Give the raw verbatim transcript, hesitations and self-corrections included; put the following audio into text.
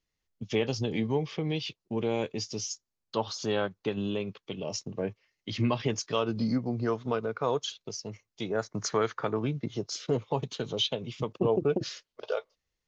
Wäre das eine Übung für mich oder ist es doch sehr gelenkbelastend? Weil ich mache jetzt gerade die Übung hier auf meiner Couch. Das sind die ersten zwölf Kalorien, die ich jetzt heute wahrscheinlich verbrauche.